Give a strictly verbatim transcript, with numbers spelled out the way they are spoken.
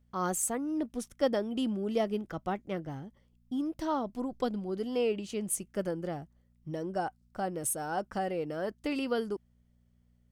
ಆ ಸಣ್ ಪುಸ್ತಕದ್ ಅಂಗ್ಡಿ ಮೂಲ್ಯಾಗಿನ್ ಕಪಾಟ್ನ್ಯಾಗ ಇಂಥಾ ಅಪರೂಪದ್ ಮೊದಲ್ನೇ ಎಡಿಷನ್ ಸಿಕ್ಕದಂದ್ರ ನಂಗ ಕನಸ ಖರೆನ ತಿಳಿವಲ್ದು.